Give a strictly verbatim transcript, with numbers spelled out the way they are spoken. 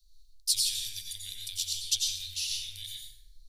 Codzienny komentarz do czytań szalnych.